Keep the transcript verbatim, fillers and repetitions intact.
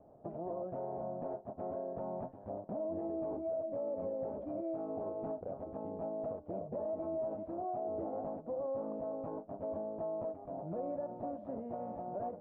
Тебя я сотен Бог, мы на всю жизнь